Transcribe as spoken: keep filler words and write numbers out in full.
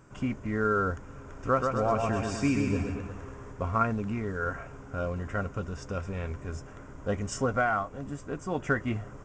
keep your thrust washers seated behind the gear uh, when you're trying to put this stuff in, because they can slip out. It just it's a little tricky.